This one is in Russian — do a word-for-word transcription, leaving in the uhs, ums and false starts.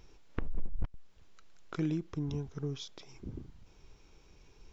клип не грусти